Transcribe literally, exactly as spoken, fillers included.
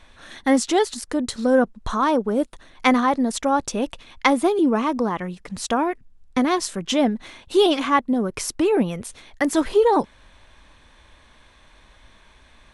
And it's just as good to load up a pie with and hide in a straw tick as any rag ladder you can start. And as for Jim, he ain't had no experience, and so he don't